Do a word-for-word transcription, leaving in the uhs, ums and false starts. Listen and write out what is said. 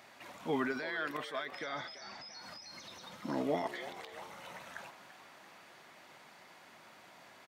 over to there. It looks like uh, I'm gonna walk.